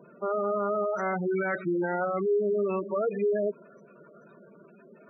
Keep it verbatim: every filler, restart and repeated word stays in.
أهلكنا من قرية